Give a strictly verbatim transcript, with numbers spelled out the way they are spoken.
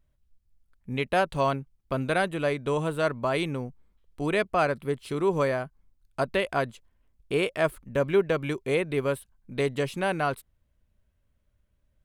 ਨਿਟਾਥੌਨ ਪੰਦਰਾਂ ਜੁਲਾਈ ਦੋ ਹਜ਼ਾਰ ਬਾਈ ਨੂੰ ਪੂਰੇ ਭਾਰਤ ਵਿੱਚ ਸ਼ੁਰੂ ਹੋਇਆ ਅਤੇ ਅੱਜ A F W W A ਦਿਵਸ ਦੇ ਜਸ਼ਨਾਂ ਨਾਲ